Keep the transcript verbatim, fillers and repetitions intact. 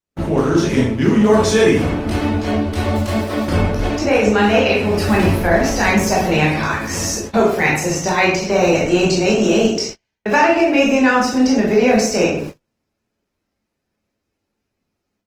Quarters in New York City. Today is Monday, April twenty-first. I'm Stephanie Cox. Pope Francis died today at the age of eighty-eight. The Vatican made the announcement in a video statement.